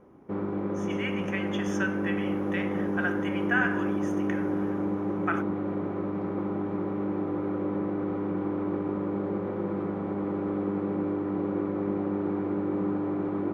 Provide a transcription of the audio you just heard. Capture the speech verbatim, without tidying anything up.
Si dedica incessantemente all'attività agonistica. Part-